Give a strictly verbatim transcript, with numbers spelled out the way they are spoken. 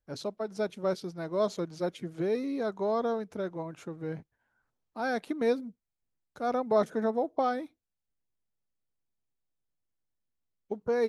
É só para desativar esses negócios. Eu desativei e agora eu entrego onde? Deixa eu ver. Ah, é aqui mesmo. Caramba, acho que eu já vou upar, hein? Upei.